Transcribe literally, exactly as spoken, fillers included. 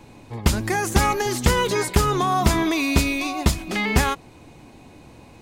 Cause I'm strangers come over me.